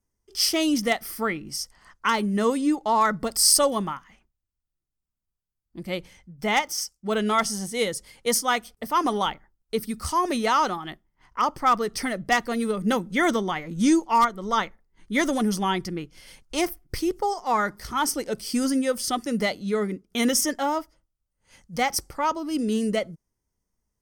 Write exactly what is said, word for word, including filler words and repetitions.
Change that phrase. I know you are, but so am I. Okay, that's what a narcissist is. It's like if I'm a liar, if you call me out on it, I'll probably turn it back on you. No, you're the liar. You are the liar. You're the one who's lying to me. If people are constantly accusing you of something that you're innocent of, that's probably mean that